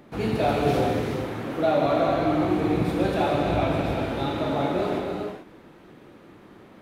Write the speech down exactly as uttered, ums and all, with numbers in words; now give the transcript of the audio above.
ఇది చాలా ఇప్పుడు ఆ వాటర్ మనం ఫీలింగ్స్లో చాలా ఆలోచిస్తాం. దాంతోపాటు